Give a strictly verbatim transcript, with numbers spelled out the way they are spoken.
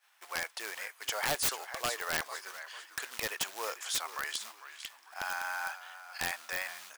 way of doing it, which I had sort of played around with and couldn't get it to work for some reason. Uh, and then